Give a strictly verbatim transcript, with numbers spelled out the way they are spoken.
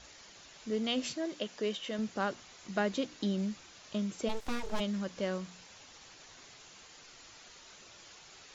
The National Equestrian Park, Budget Inn, and Santa Grand Hotel.